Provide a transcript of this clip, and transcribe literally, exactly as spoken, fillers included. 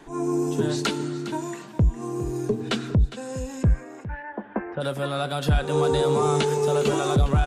Just tell her feeling like I'm trapped in my damn mind. Tell her feeling like I'm rapping.